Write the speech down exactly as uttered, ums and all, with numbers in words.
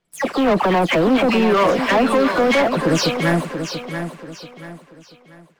昨日行ったインタビューを再放送でお届けします。